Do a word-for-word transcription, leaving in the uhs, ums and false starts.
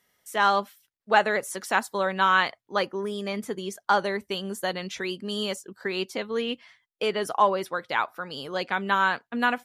self, whether it's successful or not, like lean into these other things that intrigue me as creatively, it has always worked out for me. Like I'm not, I'm not